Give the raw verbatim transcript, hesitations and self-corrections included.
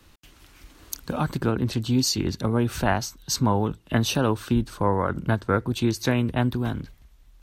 The article introduces a very fast, small, and shallow feed-forward network which is trained end-to-end.